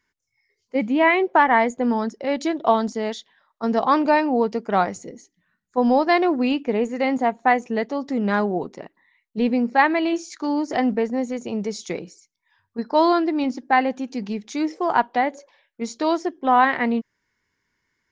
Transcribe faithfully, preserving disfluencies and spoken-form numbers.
The D A in Paris demands urgent answers on the ongoing water crisis. For more than a week, residents have faced little to no water, leaving families, schools, and businesses in distress. We call on the municipality to give truthful updates, restore supply, and